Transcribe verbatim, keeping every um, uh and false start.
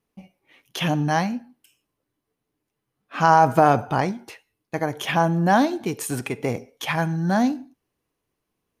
can I have a bite? だから can I で続けて can I